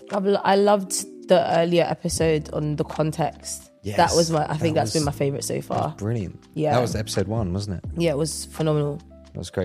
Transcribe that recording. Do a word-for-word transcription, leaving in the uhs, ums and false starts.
I've, I loved the earlier episode on the context. Yes, that was my. I think that that's was, been my favourite so far. That was brilliant. Yeah, that was episode one, wasn't it? Yeah, it was phenomenal. That was great.